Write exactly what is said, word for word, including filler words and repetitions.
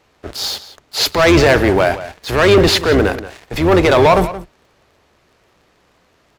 It's sprays everywhere. It's very indiscriminate. If you want to get a lot of